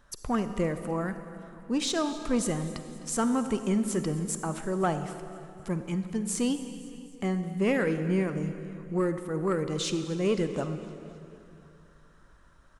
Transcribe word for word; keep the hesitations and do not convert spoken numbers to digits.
At this point, therefore, we shall present some of the incidents of her life from infancy and very nearly word for word as she related them.